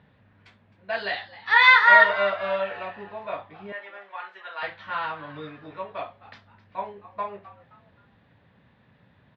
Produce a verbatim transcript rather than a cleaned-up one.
นั่นแหละเออเออเออแล้วกูก็แบบเฮียนี่มันวันสินไลฟ์ไทม์ของมึงกูก็แบบต้องต้อง